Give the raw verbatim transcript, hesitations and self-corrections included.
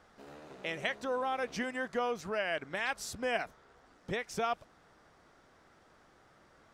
And Hector Arana Junior goes red. Matt Smith picks up